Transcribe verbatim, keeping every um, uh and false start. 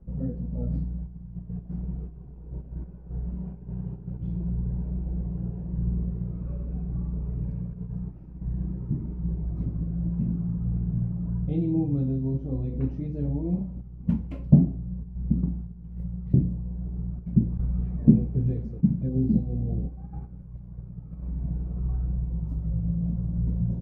Any movement that will show, like the trees are moving, and it projects it every single moment.